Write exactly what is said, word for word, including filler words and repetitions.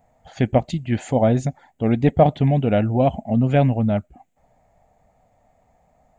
fait partie du Forez, dans le département de la Loire en Auvergne-Rhône-Alpes.